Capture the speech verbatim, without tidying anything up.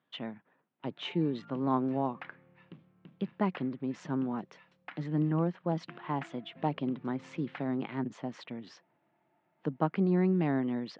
I choose the long walk. It beckoned me somewhat, as the Northwest Passage beckoned my seafaring ancestors. The buccaneering mariners